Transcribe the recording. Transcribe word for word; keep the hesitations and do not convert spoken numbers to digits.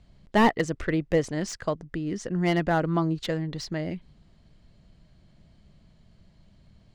"That is a pretty business," called the bees, and ran about among each other in dismay.